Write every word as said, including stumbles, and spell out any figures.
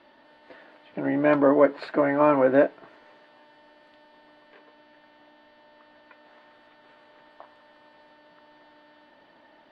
You can remember what's going on with it.